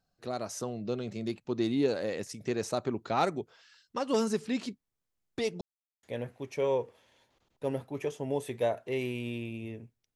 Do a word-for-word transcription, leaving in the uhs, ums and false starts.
declaração dando a entender que poderia é, se interessar pelo cargo, mas o Hansi Flick pegou... Que não escuchó, que no escuchó su música y